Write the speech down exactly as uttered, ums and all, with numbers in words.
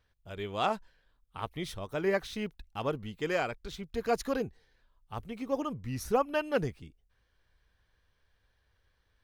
আরে বাহ্! আপনি সকালে এক শিফট আবার বিকেলে আরেকটা শিফটে কাজ করেন! আপনি কি কখনো বিশ্রাম নেন না নাকি?